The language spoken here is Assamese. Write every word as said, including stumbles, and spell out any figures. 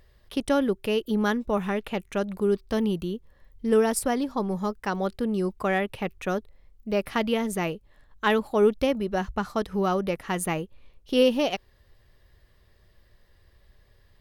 শিক্ষিত লোকে ইমান পঢ়াৰ ক্ষেত্ৰত গুৰুত্ব নিদি লৰা ছোৱালীসমূহক কামতো নিয়োগ কৰাৰ ক্ষেত্ৰত দেখা দিয়া যায় আৰু সৰুতে বিবাহপাশত হোৱাও দেখা যায় সেয়েহে